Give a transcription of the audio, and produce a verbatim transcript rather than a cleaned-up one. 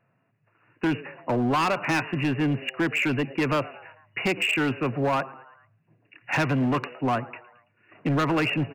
There's a lot of passages in Scripture that give us pictures of what heaven looks like. In Revelation